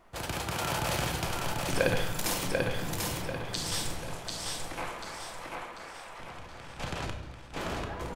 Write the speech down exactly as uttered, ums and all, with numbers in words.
Dead. Dead. Dead.